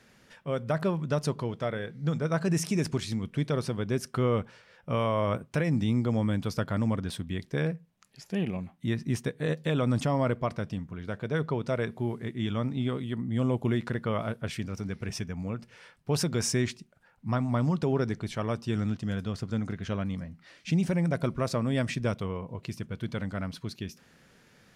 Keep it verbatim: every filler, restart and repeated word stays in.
Dacă dați o căutare, nu, dacă deschideți pur și simplu Twitter, o să vedeți că uh, trending în momentul ăsta ca număr de subiecte este Elon. Este Elon în cea mai mare parte a timpului. Și dacă dai o căutare cu Elon, eu, eu, eu în locul lui cred că aș fi intrat în depresie de mult, poți să găsești mai, mai multe ore decât și-a luat el în ultimele două săptămâni, nu cred că și-a luat nimeni. Și indiferent dacă îl place sau nu, i-am și dat o, o chestie pe Twitter în care am spus chestii.